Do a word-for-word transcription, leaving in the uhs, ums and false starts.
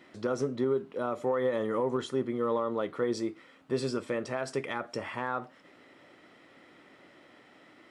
doesn't do it uh, for you and you're oversleeping your alarm like crazy, this is a fantastic app to have.